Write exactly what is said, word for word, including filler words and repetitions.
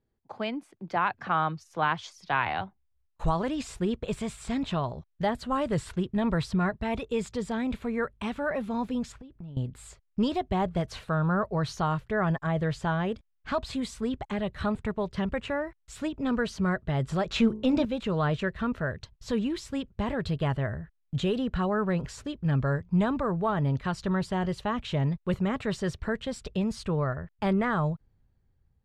quince.com slash style. Quality sleep is essential. That's why the Sleep Number Smart Bed is designed for your ever-evolving sleep needs. Need a bed that's firmer or softer on either side? Helps you sleep at a comfortable temperature? Sleep Number Smart Beds let you individualize your comfort, so you sleep better together. J D Power ranks Sleep Number number one in customer satisfaction with mattresses purchased in-store. And now,